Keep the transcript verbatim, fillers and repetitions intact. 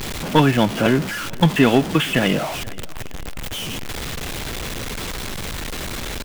horizontale antéro-postérieure.